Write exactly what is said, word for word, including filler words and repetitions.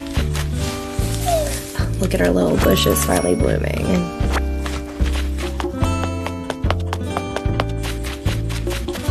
Look at our little bushes finally blooming. And